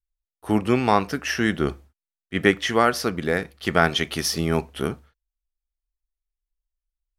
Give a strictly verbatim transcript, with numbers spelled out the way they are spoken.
Kurduğum mantık şuydu: Bir bekçi varsa bile, ki bence kesin yoktu